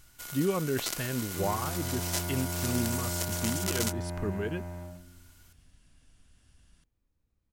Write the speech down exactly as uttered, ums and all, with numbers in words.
Do you understand why this infamy must be and is permitted?